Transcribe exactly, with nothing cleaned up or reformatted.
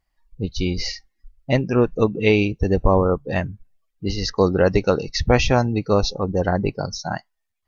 which is nth root of a to the power of m. This is called radical expression because of the radical sign.